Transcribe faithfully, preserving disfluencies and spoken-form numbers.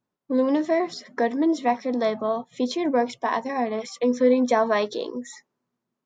Luniverse, Goodman's record label, featured works by other artists, including Del Vikings.